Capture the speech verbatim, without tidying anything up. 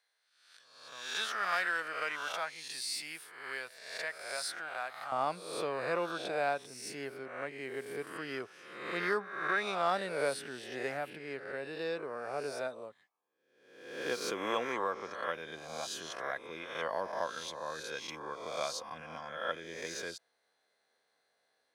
Just a reminder, everybody, we're talking to Seif with techvestor dot com, so head over to that and see if it might be a good fit for you. When you're bringing on investors, do they have to be accredited, or how does that look? Yeah, so we only work with accredited investors directly. There are partners of ours that do work with us on a non-accredited basis.